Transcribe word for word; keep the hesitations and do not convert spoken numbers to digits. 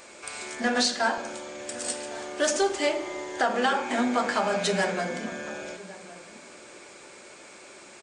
नमस्कार, प्रस्तुत है तबला एवं पखावज जुगलबंदी।